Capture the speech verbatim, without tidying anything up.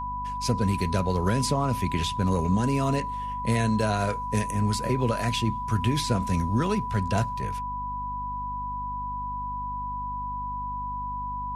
something he could double the rents on if he could just spend a little money on it, and uh, and was able to actually produce something really productive.